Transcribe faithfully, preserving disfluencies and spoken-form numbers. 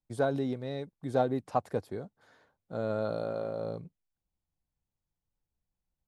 Güzel de yemeğe güzel bir tat katıyor. Ee,